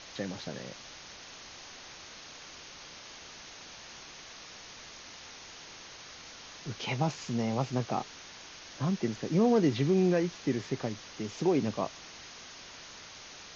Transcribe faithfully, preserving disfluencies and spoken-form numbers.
ちゃいましたね。受けますね。まずなんか、なんていうんですか、今まで自分が生きてる世界ってすごいなんか、